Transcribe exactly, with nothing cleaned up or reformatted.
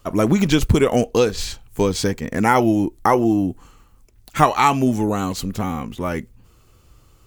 like we could just put it on us for a second, and I will, I will, how I move around sometimes. Like